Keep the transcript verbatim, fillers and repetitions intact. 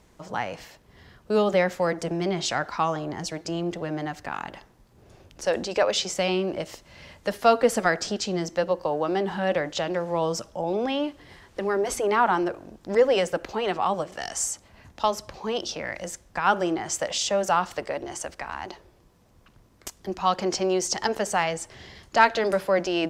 of life. We will therefore diminish our calling as redeemed women of God. So do you get what she's saying? If the focus of our teaching is biblical womanhood or gender roles only, then we're missing out on the really is the point of all of this. Paul's point here is godliness that shows off the goodness of God. And Paul continues to emphasize doctrine before deeds